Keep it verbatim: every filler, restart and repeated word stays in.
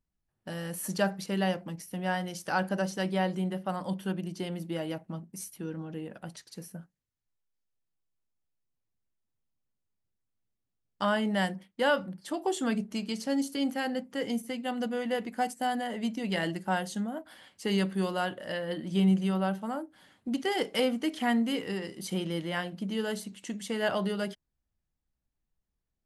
Ee, sıcak bir şeyler yapmak istiyorum. Yani işte arkadaşlar geldiğinde falan oturabileceğimiz bir yer yapmak istiyorum orayı açıkçası. Aynen. Ya çok hoşuma gitti. Geçen işte internette, Instagram'da böyle birkaç tane video geldi karşıma. Şey yapıyorlar, e, yeniliyorlar falan. Bir de evde kendi e, şeyleri, yani gidiyorlar işte küçük bir şeyler alıyorlar.